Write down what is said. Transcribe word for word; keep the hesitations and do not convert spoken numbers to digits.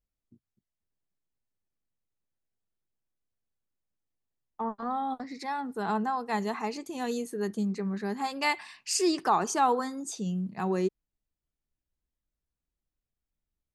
哦，是这样子啊，那我感觉还是挺有意思的。听你这么说，它应该是以搞笑温情。